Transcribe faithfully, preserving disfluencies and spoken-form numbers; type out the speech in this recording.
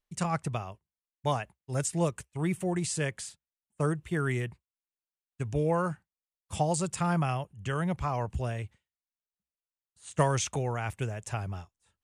he talked about. But let's look. three forty-six, third period. DeBoer calls a timeout during a power play. Stars score after that timeout.